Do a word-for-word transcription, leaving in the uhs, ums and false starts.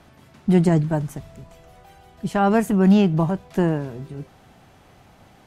जो जज बन सकती थी। पेशावर से बनी एक बहुत जो